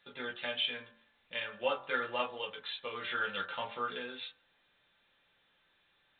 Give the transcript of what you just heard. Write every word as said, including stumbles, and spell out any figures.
put their attention and what their level of exposure and their comfort is.